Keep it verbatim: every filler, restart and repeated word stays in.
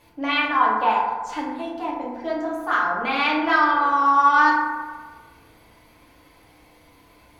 แน่นอนแกฉันให้แกเป็นเพื่อนเจ้าสาวแน่นอน